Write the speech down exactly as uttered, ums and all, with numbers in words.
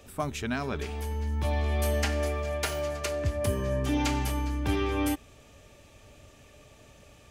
functionality.